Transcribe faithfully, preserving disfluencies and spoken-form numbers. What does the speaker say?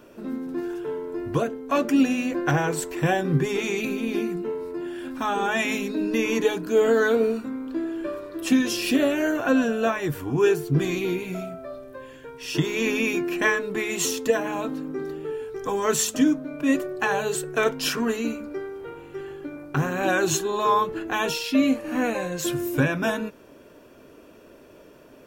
but ugly as can be. I need a girl to share a life with me. She can be stout or stupid as a tree, as long as she has feminine